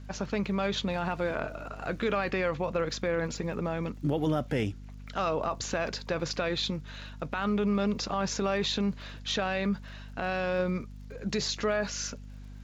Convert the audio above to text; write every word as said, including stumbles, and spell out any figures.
Yes, I think emotionally I have a, a good idea of what they're experiencing at the moment. What will that be? Oh, upset, devastation, abandonment, isolation, shame, um, distress.